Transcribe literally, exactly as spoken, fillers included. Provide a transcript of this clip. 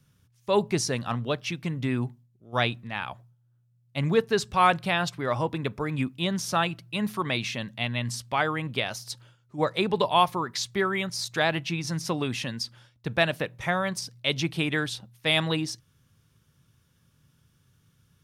focusing on what you can do right now. And with this podcast, we are hoping to bring you insight, information, and inspiring guests who are able to offer experience, strategies, and solutions to benefit parents, educators, families,